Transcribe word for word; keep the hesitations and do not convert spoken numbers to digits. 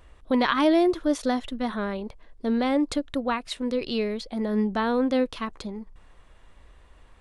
When the island was left behind, the men took the wax from their ears and unbound their captain.